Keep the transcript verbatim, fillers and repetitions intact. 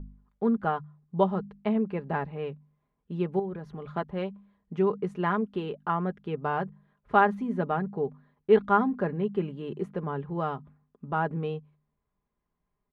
उनका बहुत अहम किरदार है। ये वो रस्मुल ख़त है जो इस्लाम के आमद के बाद फ़ारसी ज़बान को इरक़ाम करने के लिए इस्तेमाल हुआ। बाद में